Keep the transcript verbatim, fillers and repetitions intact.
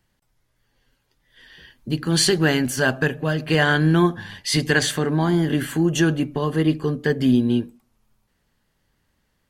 Di conseguenza per qualche anno si trasformò in rifugio di poveri contadini.